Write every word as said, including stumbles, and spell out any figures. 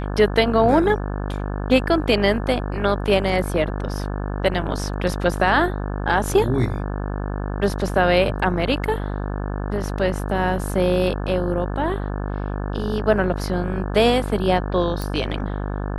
Yo tengo una. Dale. ¿Qué continente no tiene desiertos? Tenemos respuesta A, Asia. Uy. Respuesta B, América. Respuesta C, Europa. Y bueno, la opción D sería todos tienen.